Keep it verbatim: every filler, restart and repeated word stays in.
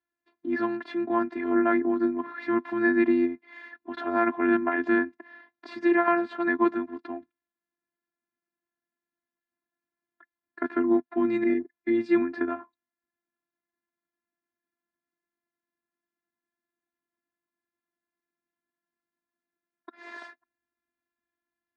이성 친구한테 연락이 오든 뭐 시골 애들이 뭐 전화를 걸든 말든 지들이 알아서 전해거든 보통. 그러니까 결국 본인의 의지 문제다.